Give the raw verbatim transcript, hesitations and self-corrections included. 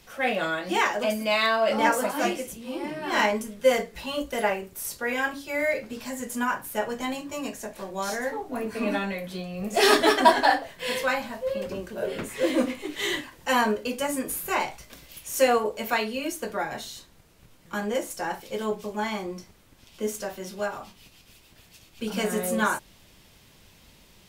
crayon. Yeah. It looks, and now it now looks, looks like, like it's paint. Yeah. yeah, and the paint that I spray on here, because it's not set with anything except for water. Wiping it on her jeans. That's why I have painting clothes. um, it doesn't set. So if I use the brush on this stuff, it'll blend this stuff as well. Because nice. It's not.